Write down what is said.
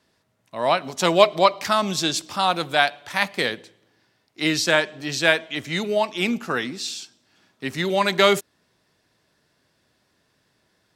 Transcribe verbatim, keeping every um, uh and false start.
All right, so what, what comes as part of that packet is that, is that if you want increase, if you want to go